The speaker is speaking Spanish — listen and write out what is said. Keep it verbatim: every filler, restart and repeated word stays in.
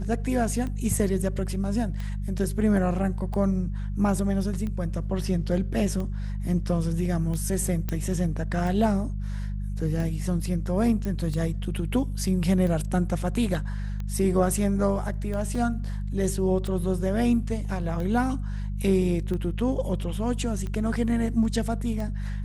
de activación y series de aproximación. Entonces primero arranco con más o menos el cincuenta por ciento del peso, entonces digamos sesenta y sesenta a cada lado, entonces ya ahí son ciento veinte, entonces ya ahí tú, tú, tú, sin generar tanta fatiga. Sigo haciendo activación, le subo otros dos de veinte a lado y lado, eh, tú, tú, tú, otros ocho, así que no genere mucha fatiga,